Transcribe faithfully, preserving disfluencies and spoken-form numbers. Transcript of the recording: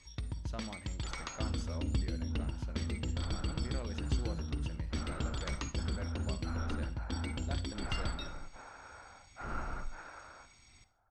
samanhenkisten kanssaoppijoiden kanssa, niin annan virallisen suositukseni tälle verkkovalmennukseen lähtemiseen.